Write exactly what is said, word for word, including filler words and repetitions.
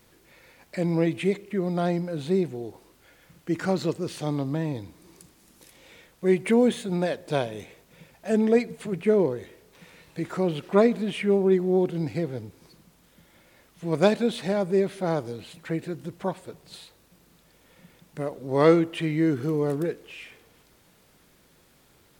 and reject your name as evil because of the Son of Man. Rejoice in that day and leap for joy, because great is your reward in heaven. For that is how their fathers treated the prophets. But woe to you who are rich,